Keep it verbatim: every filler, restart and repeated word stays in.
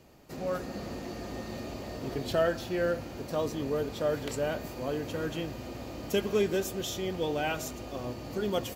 You can charge here. It tells you where the charge is at while you're charging. Typically this machine will last uh, pretty much